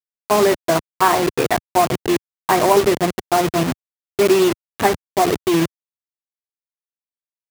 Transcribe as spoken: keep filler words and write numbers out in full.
call it a high quality. I always emphasize on very high quality